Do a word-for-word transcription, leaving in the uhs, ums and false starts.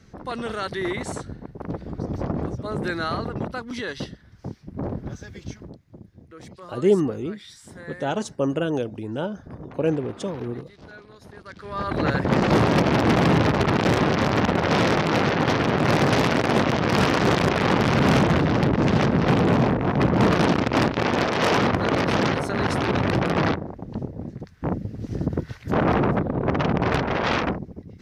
Pan Radis. Pan Zdenal, no tak můžeš. அதே மாதிரி ஒருத்தர் அரெஸ்ட் பண்ணுறாங்க அப்படின்னா குறைந்தபட்சம் ஒரு